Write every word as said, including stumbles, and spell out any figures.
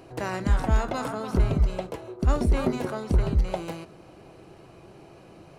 Kana khaba khawsaini khawsaini khawsaini